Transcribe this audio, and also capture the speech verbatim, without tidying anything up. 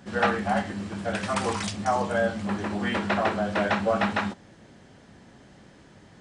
very active. We just had a couple of Taliban, what they believe the Taliban had one